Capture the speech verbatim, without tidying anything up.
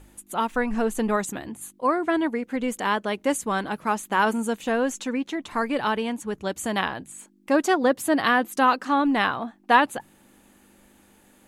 offering host endorsements, or run a reproduced ad like this one across thousands of shows to reach your target audience with Libsyn Ads. Go to libsyn ads dot com now. That's